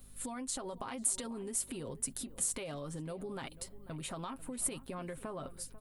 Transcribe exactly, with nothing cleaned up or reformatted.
Florence shall abide still in this field to keep the stale as a noble knight, and we shall not forsake yonder fellows.